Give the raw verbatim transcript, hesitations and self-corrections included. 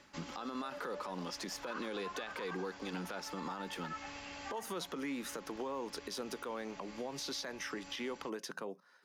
I'm a macroeconomist who spent nearly a decade working in investment management. Both of us believe that the world is undergoing a once-a-century geopolitical